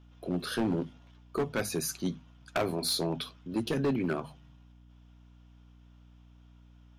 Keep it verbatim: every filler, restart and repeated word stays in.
Contre Raymond Kopaszewski, avant-centre des cadets du Nord.